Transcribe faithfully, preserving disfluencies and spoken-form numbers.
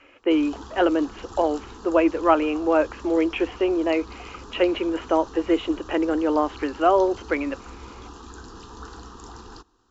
the elements of the way that rallying works more interesting, you know, changing the start position depending on your last result, bringing the